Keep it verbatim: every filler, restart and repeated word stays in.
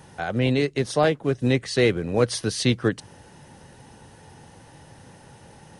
I mean, it, it's like with Nick Saban. What's the secret